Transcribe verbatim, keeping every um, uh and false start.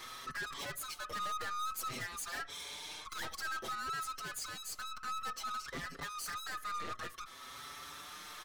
Grundsätzlich wird gemeckert zu Hause. Die aktuelle Situation ist natürlich eher im Sonderverkehr.